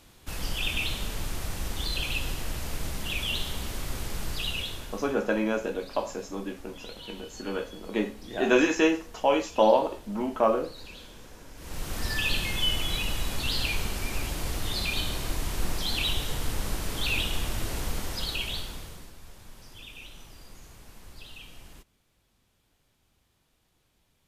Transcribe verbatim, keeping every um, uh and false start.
Also, he was telling us that the clouds has no difference uh, in the silhouettes. Okay, yeah. Does it say toy store, blue color?